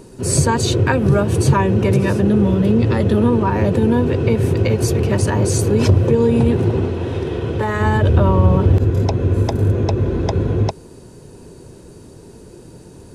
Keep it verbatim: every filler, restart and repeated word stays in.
Such a rough time getting up in the morning. I don't know why. I don't know if it's because I sleep really bad or